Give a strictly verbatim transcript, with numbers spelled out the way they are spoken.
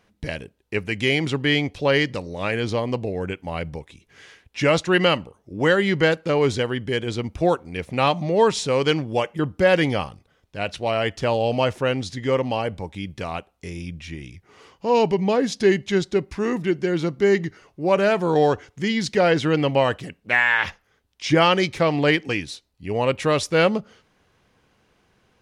bet it. If the games are being played, the line is on the board at MyBookie. Just remember, where you bet, though, is every bit as important, if not more so, than what you're betting on. That's why I tell all my friends to go to my bookie dot a g. Oh, but my state just approved it. There's a big whatever, or these guys are in the market. Nah, Johnny-come-latelys. You want to trust them?